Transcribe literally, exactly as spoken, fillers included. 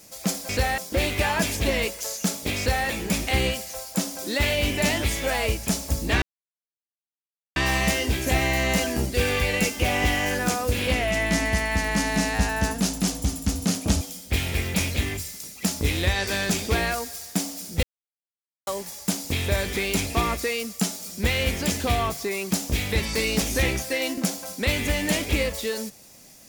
Set, pick up sticks. Seven, eight, lay them straight. Nine, ten, do it again, oh yeah. Eleven, twelve, thirteen, fourteen, maids are courting. Fifteen, sixteen, maids in the kitchen.